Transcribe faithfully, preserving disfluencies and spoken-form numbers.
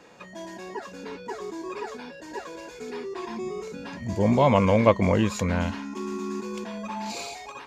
ボンバーマンの音楽もいいっすね。